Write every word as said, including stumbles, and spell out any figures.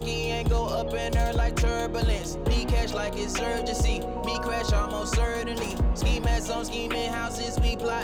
and go up in her like turbulence. Need cash like it's urgency. Me crash almost certainly. Ski mask on scheming houses, we plot.